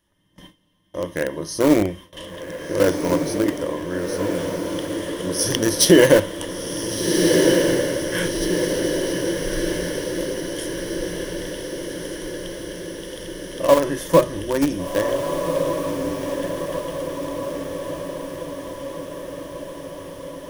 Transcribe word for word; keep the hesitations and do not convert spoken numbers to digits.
Okay, but soon, let's go to sleep though, real soon. I'm gonna sit in this chair. All of this fucking wave, man.